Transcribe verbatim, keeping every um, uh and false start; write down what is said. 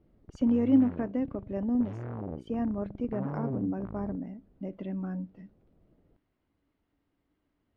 Sinjorino Fradeko plenumis sian mortigan agon malvarme, ne tremante.